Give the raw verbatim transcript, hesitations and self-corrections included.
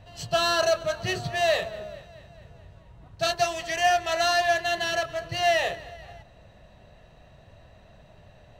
ستار پتیس وی تا دا اجره ملاوی نا نار پتی